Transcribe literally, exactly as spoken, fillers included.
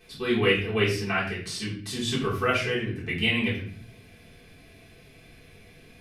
It's really ways, ways to not get too, too super frustrated at the beginning. If